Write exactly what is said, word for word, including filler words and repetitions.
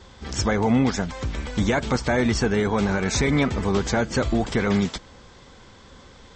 свайго мужа. Як паставіліся да ягонага рашэння вылучацца ў кіраўнікі?